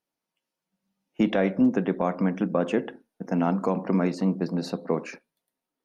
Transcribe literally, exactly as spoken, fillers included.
He tightened the departmental budget with an uncompromising business approach.